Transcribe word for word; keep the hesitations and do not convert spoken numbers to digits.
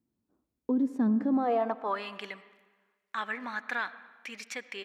ഒരു സംഘമായാണ് പോയെങ്കിലും അവൾ മാത്ര തിരിച്ചെത്തി